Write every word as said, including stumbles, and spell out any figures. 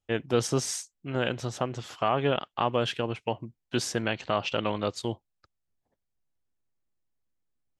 Ja, das ist eine interessante Frage, aber ich glaube, ich brauche ein bisschen mehr Klarstellung dazu.